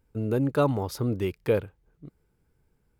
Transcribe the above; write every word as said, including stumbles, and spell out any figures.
London का मौसम देखकर